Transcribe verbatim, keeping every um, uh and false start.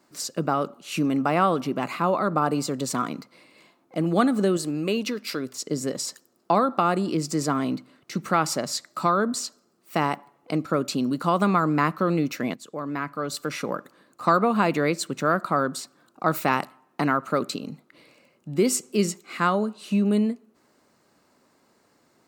about human biology, about how our bodies are designed. And one of those major truths is this: our body is designed to process carbs, fat, and protein. We call them our macronutrients, or macros for short. Carbohydrates, which are our carbs, our fat, and our protein. This is how human